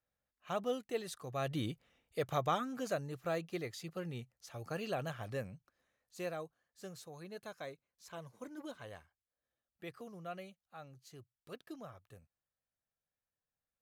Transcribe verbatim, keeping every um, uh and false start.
हाबोल टेलिस्क'पआ दि एफाबां गोजाननिफ्राय गेलेक्सिफोरनि सावगारि लानो हादों, जेराव जों सौहैनो थाखाय सानहरनोबो हाया, बेखौ नुनानै आं जोबोद गोमोहाबदों!